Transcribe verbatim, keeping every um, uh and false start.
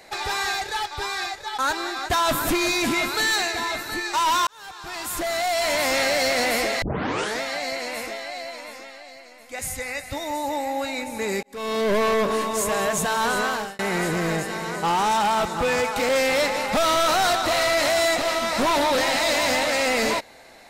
अंता फीहिम आपसे कैसे दूं इनको सजाएं आपके होते हुए